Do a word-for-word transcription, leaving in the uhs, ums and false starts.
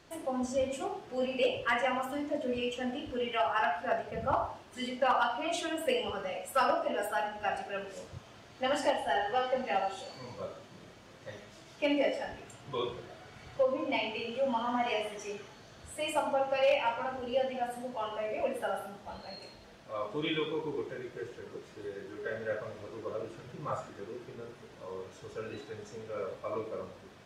पहुंची जाइछु पुरी रे आज हम सहित जोड़ी छथि पुरी रो आरक्षी अधीक्षक श्रीयुक्त अखिलेश्वर सिंह महोदय। स्वागत है सर कार्यक्रम को। नमस्कार sir, welcome to our show. केमते अछंती? बहुत। कोविड नाइंटीन जो महामारी आसी से संपर्क रे आपण पुरी अधिवासी को कोन कहबे, ओडिसा वासी को कोन कहबे? पुरी लोक को गोटे रिक्वेस्ट है जो टाइम रे आपण घर को बाहर छथि मास्क जरूर पिनन और सोशल डिस्टेंसिंग फॉलो करन।